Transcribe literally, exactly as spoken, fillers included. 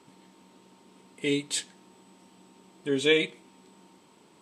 eight. There's eight.